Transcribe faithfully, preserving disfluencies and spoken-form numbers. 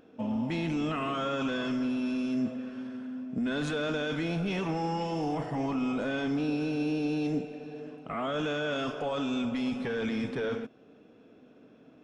رب العالمين نزل به الروح الأمين على قلبك لتكون